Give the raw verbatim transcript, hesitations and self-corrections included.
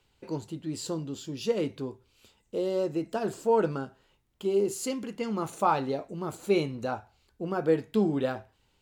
A constituição do sujeito é de tal forma que sempre tem uma falha, uma fenda, uma abertura.